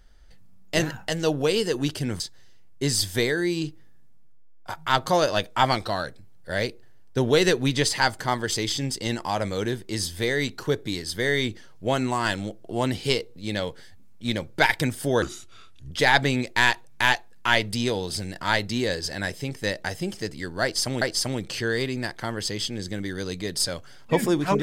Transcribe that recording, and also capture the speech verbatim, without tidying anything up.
And yeah. and the way that we can is very, I'll call it like avant-garde, right? The way that we just have conversations in automotive is very quippy, is very one line, one hit, you know, you know, back and forth, jabbing at at ideals and ideas. And I think that I think that you're right. Someone right, someone curating that conversation is going to be really good. So hopefully we can do